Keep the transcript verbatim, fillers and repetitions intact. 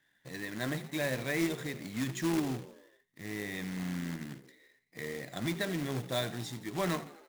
eh, de una mezcla de Radiohead y U dos. Eh, eh, a mí también me gustaba al principio. Bueno,